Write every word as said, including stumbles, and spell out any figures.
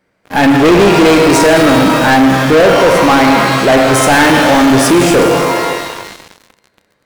and very great discernment and breadth of mind like the sand on the seashore.